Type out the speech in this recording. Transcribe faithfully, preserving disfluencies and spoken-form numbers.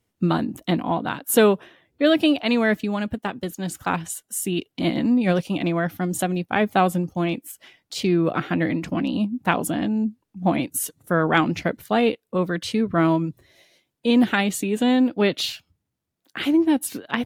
month and all that. So you're looking anywhere, if you want to put that business class seat in, you're looking anywhere from seventy-five thousand points to one hundred twenty thousand points for a round trip flight over to Rome in high season, which I think that's, I